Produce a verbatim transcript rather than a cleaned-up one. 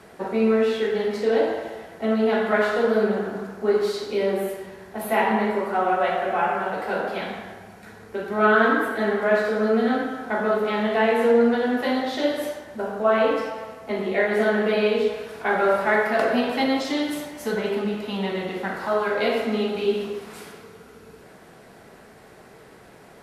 Being registered into it, and we have brushed aluminum, which is a satin nickel color like the bottom of a Coke can. The bronze and the brushed aluminum are both anodized aluminum finishes. The white and the Arizona beige are both hard coat paint finishes, so they can be painted a different color if need be.